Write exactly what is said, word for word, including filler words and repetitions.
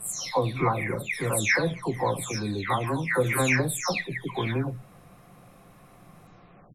Outlier era il terzo corpo dell'esagono per grandezza e secondo me.